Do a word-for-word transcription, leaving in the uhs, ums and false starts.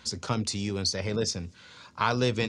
to come to you and say, hey, listen, I live in